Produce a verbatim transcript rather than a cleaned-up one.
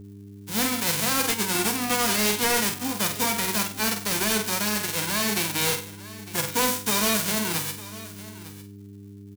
yimɓe heewɓe ina ngummo leyɗele tuubakoɓe ngam arde weltorade e lawni nde ɓe poftoro hen